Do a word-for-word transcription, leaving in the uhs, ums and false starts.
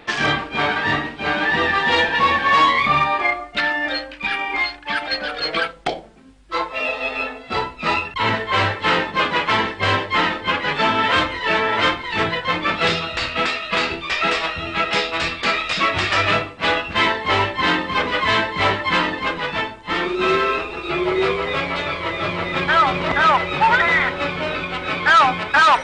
Help! Help!